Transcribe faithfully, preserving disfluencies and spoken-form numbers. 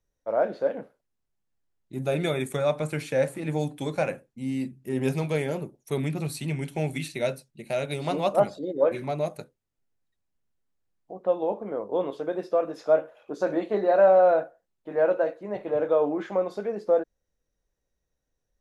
Caralho, sério? E daí, meu, ele foi lá pra MasterChef, ele voltou, cara, e ele mesmo não ganhando, foi muito patrocínio, muito convite, tá ligado? E o cara ganhou uma Sim, nota, ah, meu. sim, Ganhou lógico. uma nota. Pô, tá louco, meu. Ô, não sabia da história desse cara. Eu sabia que ele era, que ele era daqui, né? Que ele era gaúcho, mas não sabia da história.